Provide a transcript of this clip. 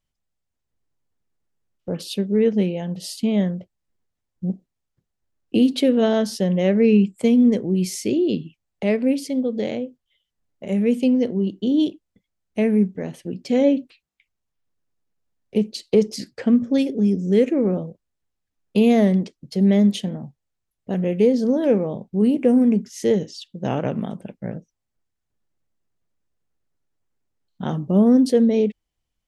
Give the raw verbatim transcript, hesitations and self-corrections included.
for us to really understand each of us and everything that we see every single day, everything that we eat, every breath we take. It's, it's completely literal and dimensional, but it is literal. We don't exist without our Mother Earth. Our bones are made